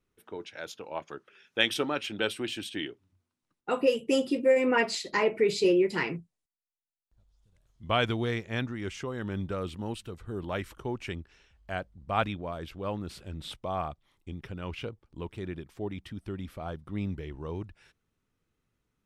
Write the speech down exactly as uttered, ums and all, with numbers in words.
Coach has to offer. Thanks so much and best wishes to you. Okay, thank you very much. I appreciate your time. By the way, Andrea Scheuerman does most of her life coaching at Bodywise Wellness and Spa in Kenosha, located at forty-two thirty-five Green Bay Road.